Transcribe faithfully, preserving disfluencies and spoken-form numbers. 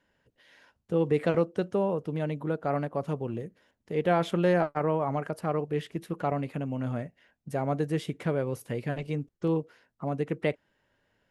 তো বেকারত্বে তো তুমি অনেকগুলো কারণে কথা বললে। তো এটা আসলে আরো আমার কাছে আরো বেশ কিছু কারণ এখানে মনে হয়, যে আমাদের যে শিক্ষা ব্যবস্থা এখানে কিন্তু আমাদেরকে